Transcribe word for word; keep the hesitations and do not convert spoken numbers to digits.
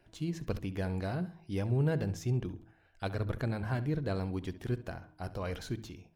suci seperti Gangga, Yamuna, dan Sindhu agar berkenan hadir dalam wujud tirta atau air suci.